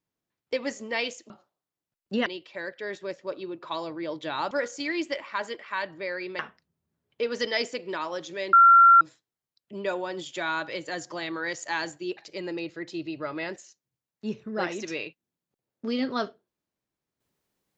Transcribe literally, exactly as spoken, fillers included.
it was nice. Yeah. Many characters with what you would call a real job. For a series that hasn't had very many, it was a nice acknowledgement of no one's job is as glamorous as the in the made-for-T V romance. Yeah, right. Likes to be. We didn't love